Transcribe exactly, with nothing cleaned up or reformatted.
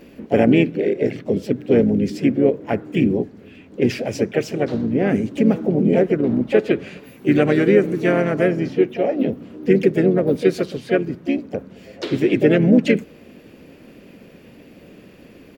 Para mí el concepto de municipio activo es acercarse a la comunidad. ¿Y qué más comunidad que los muchachos? Y la mayoría ya van a tener dieciocho años. Tienen que tener una conciencia social distinta y, y tener mucha